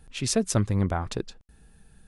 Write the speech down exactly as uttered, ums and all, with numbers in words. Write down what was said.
She said something about it.